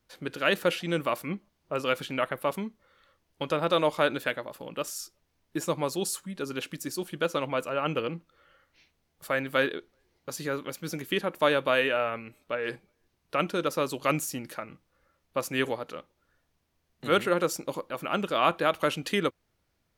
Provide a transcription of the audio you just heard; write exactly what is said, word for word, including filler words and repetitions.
mit drei verschiedenen Waffen, also drei verschiedene Nahkampfwaffen. Und dann hat er noch halt eine Fernkampfwaffe. Und das ist nochmal so sweet, also der spielt sich so viel besser nochmal als alle anderen. Vor allem, weil, was ich was ein bisschen gefehlt hat, war ja bei, ähm, bei Dante, dass er so ranziehen kann, was Nero hatte. Mhm. Virgil hat das noch auf eine andere Art, der hat praktisch einen Teleport.